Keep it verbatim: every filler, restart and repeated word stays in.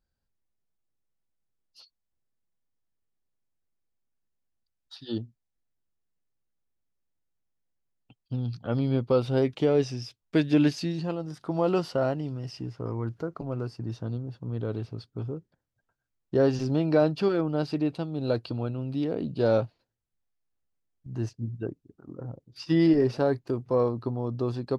Sí, mm, a mí me pasa de que a veces, pues yo le estoy hablando es como a los animes y eso, de vuelta, como a las series animes o mirar esas cosas. Y a veces me engancho, veo una serie también, la quemo en un día y ya. des- ya- Sí, exacto, pa- como doce